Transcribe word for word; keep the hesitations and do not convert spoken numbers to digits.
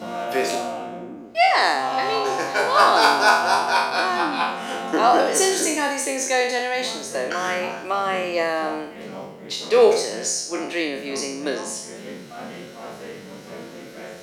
Fist. Yeah, I mean, come on. Oh, it's interesting how these things go in generations, though. My my um, daughters wouldn't dream of using ms.